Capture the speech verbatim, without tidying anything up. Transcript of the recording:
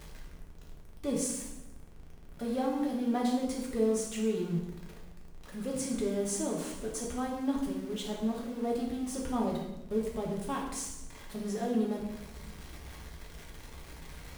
This, a young and imaginative girl's dream, convincing to herself, but supplying nothing which had not already been supplied, both by the facts and his own imagination.